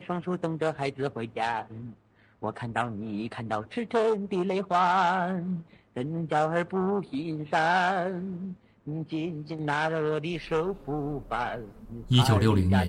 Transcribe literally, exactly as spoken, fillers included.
双手等着孩子回家。我看到你，看到赤诚的泪花，怎能叫儿不心伤？你紧紧拿着我的手不放。一九六零年，